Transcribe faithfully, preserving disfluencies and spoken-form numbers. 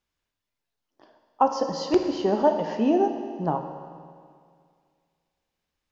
At se in swipe sjogge en fiele, no.